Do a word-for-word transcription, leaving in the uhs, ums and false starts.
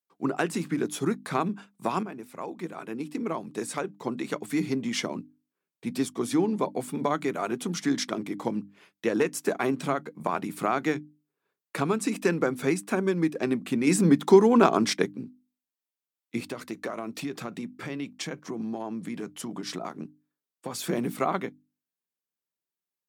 Und als ich wieder zurückkam, war meine Frau gerade nicht im Raum, deshalb konnte ich auf ihr Handy schauen. Die Diskussion war offenbar gerade zum Stillstand gekommen. Der letzte Eintrag war die Frage: Kann man sich denn beim FaceTimen mit einem Chinesen mit Corona anstecken? Ich dachte, garantiert hat die Panic Chatroom Mom wieder zugeschlagen. Was für eine Frage!